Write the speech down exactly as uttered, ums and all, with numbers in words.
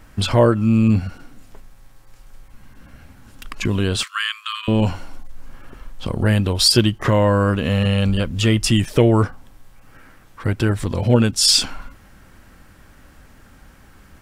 Harden, Julius Randle, so Randle city card, and yep, J T Thor right there for the Hornets.